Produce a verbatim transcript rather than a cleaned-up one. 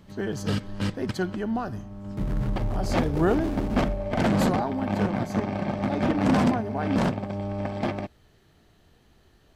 Seriously, they took your money. I said, really? So I went to him. I said, hey, give me my money. Why you?